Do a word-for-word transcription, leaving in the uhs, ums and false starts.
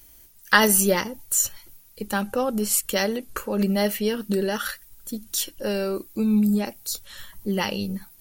Asiat est un port d'escale pour les navires de l'Arctic Umiaq Line.